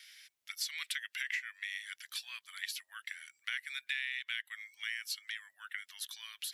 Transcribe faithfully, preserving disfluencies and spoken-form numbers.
But someone took a picture of me at the club that I used to work at. Back in the day, back when Lance and me were working at those clubs,